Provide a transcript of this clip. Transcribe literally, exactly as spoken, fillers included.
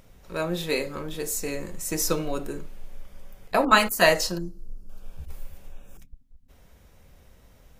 Vamos ver, vamos ver se, se isso muda. É o mindset, né?